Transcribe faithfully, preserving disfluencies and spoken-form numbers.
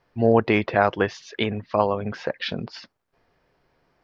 More detailed lists in following sections.